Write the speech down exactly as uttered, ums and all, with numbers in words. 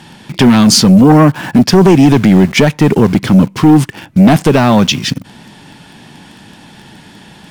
around some more until they'd either be rejected or become approved methodologies.